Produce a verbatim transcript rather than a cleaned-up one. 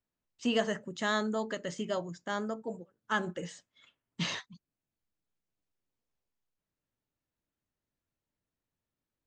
sigas escuchando, que te siga gustando como antes.